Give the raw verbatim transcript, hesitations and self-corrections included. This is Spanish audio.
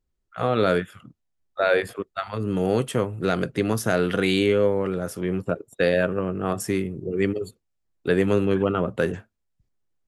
No, la, disfr- la disfrutamos mucho. La metimos al río, la subimos al cerro, no, sí, le dimos, le dimos muy buena batalla.